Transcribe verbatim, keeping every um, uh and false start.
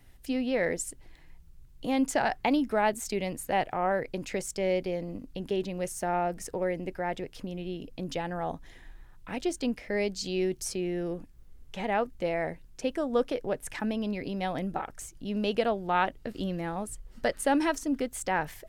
few years. And to any grad students that are interested in engaging with S O Gs or in the graduate community in general, I just encourage you to get out there. Take a look at what's coming in your email inbox. You may get a lot of emails, but some have some good stuff.